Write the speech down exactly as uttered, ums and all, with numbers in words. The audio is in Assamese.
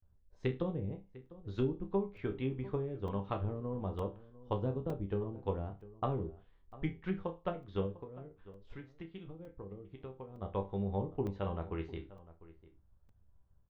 চেতনে যৌতুকৰ ক্ষতিৰ বিষয়ে জনসাধাৰণৰ মাজত সজাগতা বিতৰণ কৰা আৰু পিতৃসত্তাক জয় কৰাৰ সৃষ্টিশীলভাৱে প্ৰদৰ্শিত কৰা নাটকসমূহৰ পৰিচালনা কৰিছিল।